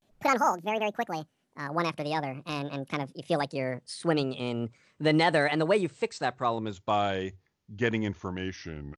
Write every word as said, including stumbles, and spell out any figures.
put on hold very, very quickly, uh, one after the other, and, and kind of you feel like you're swimming in the nether. And the way you fix that problem is by getting information